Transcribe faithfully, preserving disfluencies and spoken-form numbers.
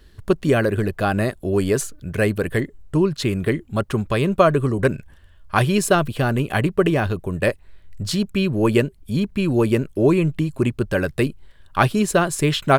உற்பத்தியாளர்களுக்கான OS, டிரைவர்கள், டூல்செயின்கள் மற்றும் பயன்பாடுகளுடன் அஹீசா விஹானை அடிப்படையாகக் கொண்ட ஜிபிஓஎன், இபிஓஎன், ஓஎன்டி குறிப்புத் தளத்தை அஹீசா சேஷ்நாக்